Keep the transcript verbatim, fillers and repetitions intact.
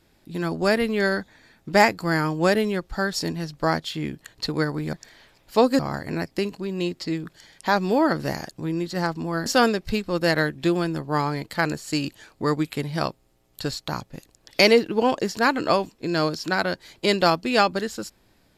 You know, what in your background, what in your person has brought you to where we are? Focus are, and I think we need to have more of that. We need to have more on the people that are doing the wrong and kind of see where we can help to stop it. And it won't. It's not an, you know, it's not a end all be all, but it's a